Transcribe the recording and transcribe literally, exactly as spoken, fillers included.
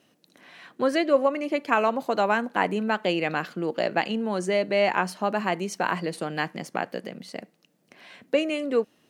موضوع دوم اینه که کلام خداوند قدیم و غیر مخلوقه و این موضوع به اصحاب حدیث و اهل سنت نسبت داده میشه. بین این دو